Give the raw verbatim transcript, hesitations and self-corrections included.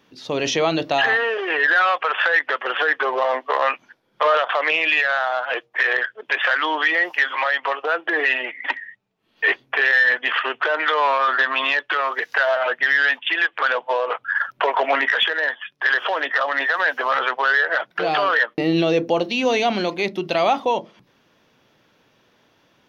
sobrellevando esta... Sí, no, perfecto, perfecto, con, con toda la familia, este, de salud bien, que es lo más importante, y este, disfrutando de mi nieto que está que vive en Chile, pero por, por comunicaciones telefónicas únicamente, bueno, no se puede viajar, pero claro. Todo bien. En lo deportivo, digamos, lo que es tu trabajo...